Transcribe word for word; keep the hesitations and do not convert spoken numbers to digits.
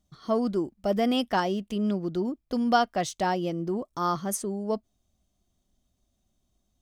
ಹೌದು ಬದನೆಕಾಯಿ ತಿನ್ನುವುದು ತುಂಬ ಕಷ್ಟ ಎಂದು ಆ ಹಸು ಒಪ್